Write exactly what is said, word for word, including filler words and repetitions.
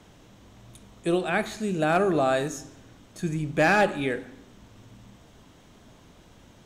it'll actually lateralize to the bad ear.